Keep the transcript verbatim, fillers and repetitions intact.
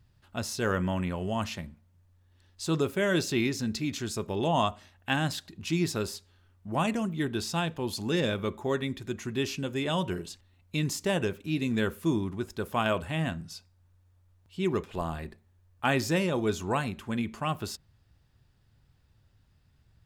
a ceremonial washing. So the Pharisees and teachers of the law asked Jesus, "Why don't your disciples live according to the tradition of the elders, instead of eating their food with defiled hands?" He replied, "Isaiah was right when he prophesied